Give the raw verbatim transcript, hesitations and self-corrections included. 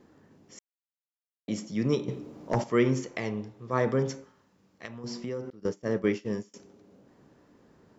its unique offerings and vibrant atmosphere to the celebrations.